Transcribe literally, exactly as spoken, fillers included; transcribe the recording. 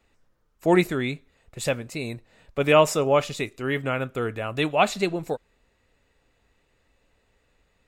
forty-three to seventeen. But they also, Washington State, three of nine on third down. They Washington State went for